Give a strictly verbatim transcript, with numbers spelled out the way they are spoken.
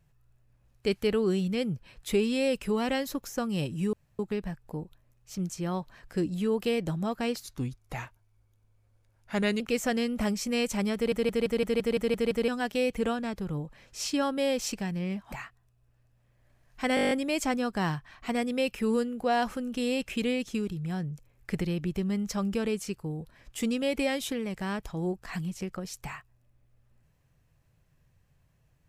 때때로 의인은 죄의 교활한 속성에 유혹을 받고 심지어 그 유혹에 넘어갈 수도 있다. 하나님께서는 당신의 자녀들의 명하게 드러나도록 시험의 시간을 허다. 하나님의 자녀가 하나님의 교훈과 훈계에 귀를 기울이면 그들의 믿음은 정결해지고 주님에 대한 신뢰가 더욱 강해질 것이다.